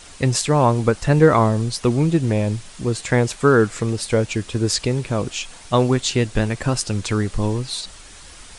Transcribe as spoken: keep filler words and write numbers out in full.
In strong but tender arms, the wounded man was transferred from the stretcher to the skin couch on which he had been accustomed to repose.